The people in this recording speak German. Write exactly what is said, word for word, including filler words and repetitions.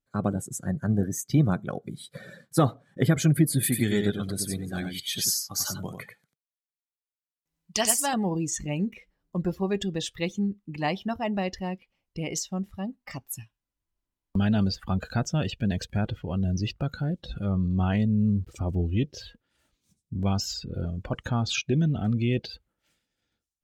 Aber das ist ein anderes Thema, glaube ich. So, ich habe schon viel zu viel geredet und deswegen sage ich Tschüss aus Hamburg. Das war Maurice Renk. Und bevor wir drüber sprechen, gleich noch ein Beitrag, der ist von Frank Katzer. Mein Name ist Frank Katzer, ich bin Experte für Online-Sichtbarkeit. Mein Favorit, was Podcast-Stimmen angeht,